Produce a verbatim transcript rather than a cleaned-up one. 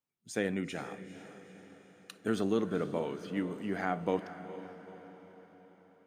say a new job. There's a little bit of both. You you have both